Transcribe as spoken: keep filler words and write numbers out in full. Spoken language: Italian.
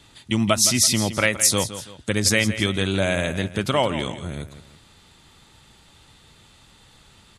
di un bassissimo prezzo, per esempio, del, del petrolio.